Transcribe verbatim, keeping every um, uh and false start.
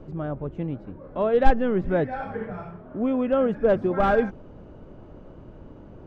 It's my opportunity. Oh, it doesn't respect. We we don't respect you, but if